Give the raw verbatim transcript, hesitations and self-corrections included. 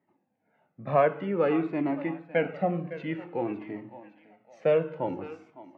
भारतीय वायुसेना के प्रथम चीफ कौन थे? Sir Thomas.